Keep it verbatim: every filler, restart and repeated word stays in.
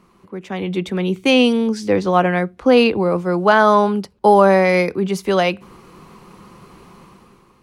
we're trying to do too many things, there's a lot on our plate, we're overwhelmed, or we just feel like